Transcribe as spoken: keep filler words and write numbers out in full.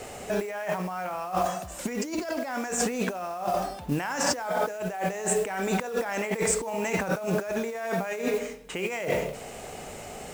लिया है हमारा फिजिकल केमिस्ट्री का next chapter that is chemical kinetics को हमने खत्म कर लिया है भाई, ठीक है।